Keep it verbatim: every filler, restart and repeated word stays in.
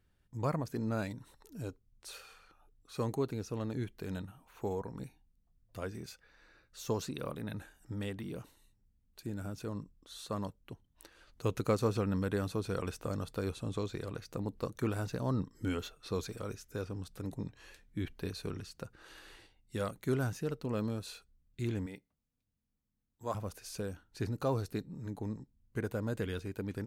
Varmasti näin, että se on kuitenkin sellainen yhteinen foorumi, tai siis sosiaalinen media. Siinähän se on sanottu. Totta kai sosiaalinen media on sosiaalista ainoastaan, jos on sosiaalista, mutta kyllähän se on myös sosiaalista ja semmoista niin kuin yhteisöllistä. Ja kyllähän siellä tulee myös ilmi vahvasti se, siis ne kauheasti niin kuin pidetään meteliä siitä, miten